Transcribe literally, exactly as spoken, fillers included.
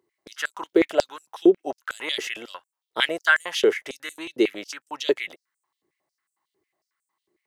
तिच्या कृपेक लागून खूब उपकारी आशिल्लो आनी ताणें षष्ठी देवी देवीची पुजा केली.